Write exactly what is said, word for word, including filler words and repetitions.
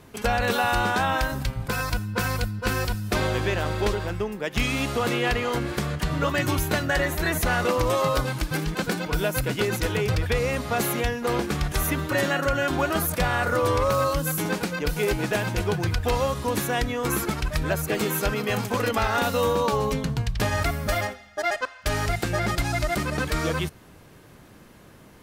Me verán forjando un gallito a diario. No me gusta andar estresado. Por las calles de ley me ven paseando. Siempre la rolo en buenos carros. Y aunque de edad tengo muy pocos años, las calles a mí me han formado. Y aquí